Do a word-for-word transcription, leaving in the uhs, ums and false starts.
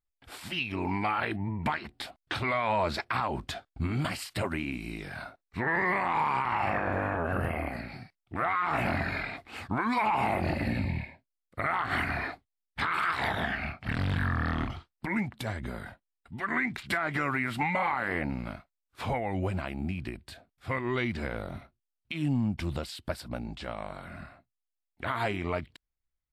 Feel my bite. Claws out. Mastery. Roar! Roar! Roar! Blink dagger. Blink dagger is mine. For when I need it. For later. Into the specimen jar. I like